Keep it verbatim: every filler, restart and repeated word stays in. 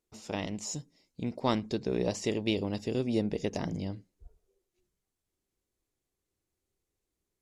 France in quanto doveva servire una ferrovia in Bretagna.